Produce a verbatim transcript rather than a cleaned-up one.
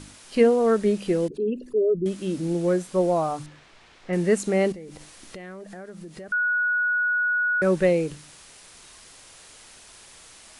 Kill or be killed, eat or be eaten was the law, and this mandate, down out of the depths, obeyed.